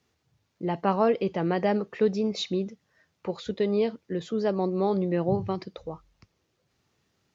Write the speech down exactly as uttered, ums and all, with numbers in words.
La parole est à Madame Claudine Schmid, pour soutenir le sous-amendement numéro vingt-trois.